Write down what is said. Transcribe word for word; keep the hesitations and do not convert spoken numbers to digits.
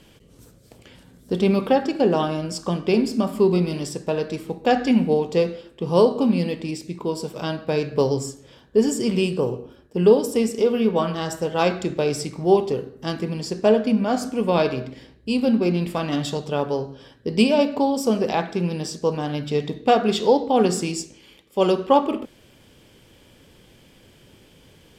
The Democratic Alliance condemns Mafube municipality for cutting water to whole communities because of unpaid bills. This is illegal. The law says everyone has the right to basic water, and the municipality must provide it, even when in financial trouble. The D A calls on the acting municipal manager to publish all policies, follow proper